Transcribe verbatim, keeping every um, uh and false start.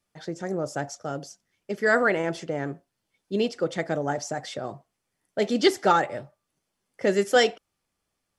Actually, talking about sex clubs, if you're ever in Amsterdam, you need to go check out a live sex show. Like, you just got to, because it's like,